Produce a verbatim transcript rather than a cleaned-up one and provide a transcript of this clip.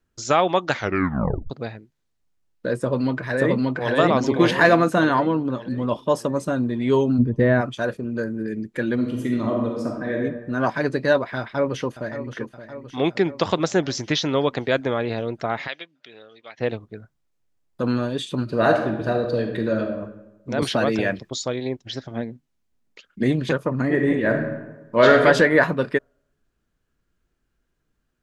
زعوا مج حلال. خد واحد. لا عايز تاخد مج تاخد حراري؟ مج والله ما العظيم عندكوش حاجه مثلا يا عمر من- ملخصه مثلا لليوم بتاع مش عارف اللي اللي اتكلمتوا فيه النهارده مثلا حاجه دي؟ ان انا لو حاجه زي كده بح- حابب اشوفها يعني كده. ممكن تاخد مثلا البرزنتيشن اللي هو كان بيقدم عليها، لو انت حابب يبعتها لك وكده. طب ما قشطه، ما تبعت لي البتاع ده طيب كده لا نبص مش عليه هبعتها، انت يعني. تبص عليه ليه؟ انت مش هتفهم حاجه. ليه مش هفهم حاجه ليه يا عم؟ هو انا ما ينفعش اجي احضر كده؟